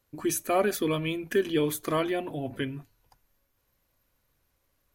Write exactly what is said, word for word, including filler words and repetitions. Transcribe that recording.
Conquistare solamente gli Australian Open.